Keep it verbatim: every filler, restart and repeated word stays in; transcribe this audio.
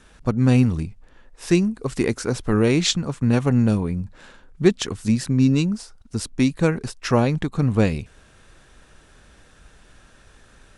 but mainly think of the exasperation of never knowing which of these meanings the speaker is trying to convey.